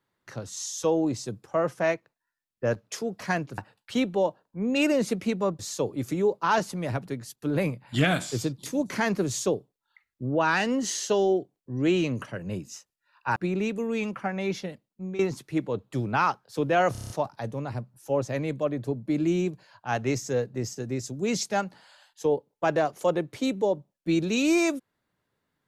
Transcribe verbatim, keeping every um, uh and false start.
because soul is perfect. There are two kinds of people, millions of people soul. If you ask me, I have to explain. Yes. There's two kinds of soul. One soul reincarnates. I believe reincarnation means people do not. So therefore, I don't have force anybody to believe uh, this, uh, this, uh, this wisdom. So, but uh, for the people believe